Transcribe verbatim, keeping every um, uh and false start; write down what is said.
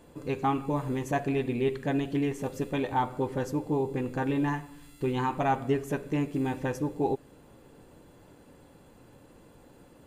Account को हमेशा के लिए डिलीट करने के लिए सबसे पहले आपको फेसबुक को ओपन कर लेना है। तो यहाँ पर आप देख सकते हैं कि मैं फेसबुक को